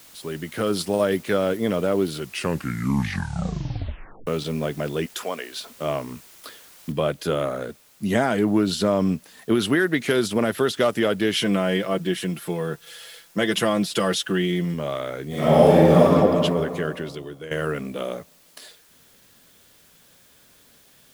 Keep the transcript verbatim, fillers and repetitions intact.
because like, uh, you know, that was a chunk of years ago. I was in like my late twenties. Um, but, uh, yeah, it was, um, it was weird because when I first got the audition, I auditioned for Megatron, Starscream, uh, you know, a whole bunch of other characters that were there. And, uh,